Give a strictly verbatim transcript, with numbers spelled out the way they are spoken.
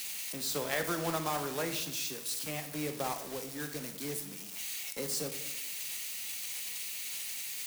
And so every one of my relationships can't be about what you're going to give me. It's a